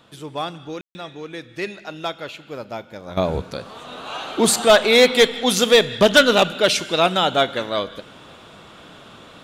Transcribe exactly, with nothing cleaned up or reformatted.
जुबान बोले ना बोले, दिल अल्लाह का शुक्र अदा कर रहा होता है। उसका एक एक उज़्वे बदन रब का शुक्राना अदा कर रहा होता है।